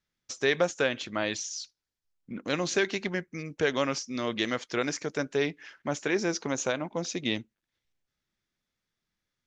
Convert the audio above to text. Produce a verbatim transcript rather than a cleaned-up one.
Gostei bastante, mas eu não sei o que que me pegou no, no Game of Thrones que eu tentei umas três vezes começar e não consegui.